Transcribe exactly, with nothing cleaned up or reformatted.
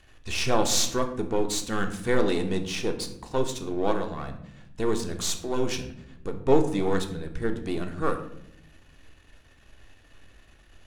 The shell struck the boat's stern fairly amidships, close to the waterline. There was an explosion, but both the oarsmen appeared to be unhurt.